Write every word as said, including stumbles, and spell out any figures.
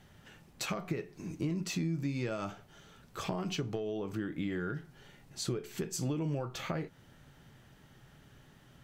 tuck it into the uh, concha bowl of your ear so it fits a little more tight.